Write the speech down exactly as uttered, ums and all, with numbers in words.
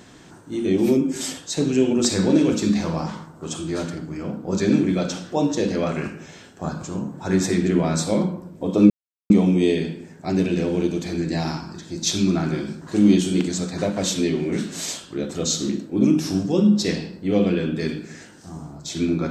이 내용은 세부적으로 세 번에 걸친 대화로 전개가 되고요. 어제는 우리가 첫 번째 대화를 보았죠. 바리새인들이 와서 어떤 경우에 아내를 내어버려도 되느냐 이렇게 질문하는, 그리고 예수님께서 대답하신 내용을 우리가 들었습니다. 오늘은 두 번째 이와 관련된 어, 질문과